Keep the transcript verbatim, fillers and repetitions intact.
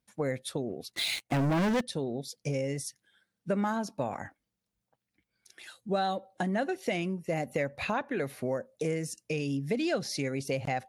software tools. And one of the tools is the Moz Bar. Well, another thing that they're popular for is a video series they have